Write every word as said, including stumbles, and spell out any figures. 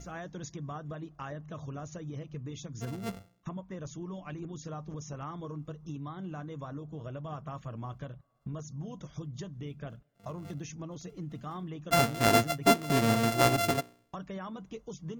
इस आयत और इसके बाद वाली आयत का खुलासा यह है कि बेशक जरूर हम अपने रसूलों अलैहिस्सलातु वस्सलाम और उन पर ईमान लाने वालों को गलबा अता फरमाकर, मजबूत हुज्जत देकर और उनके दुश्मनों से इंतकाम लेकर और कयामत के उस दिन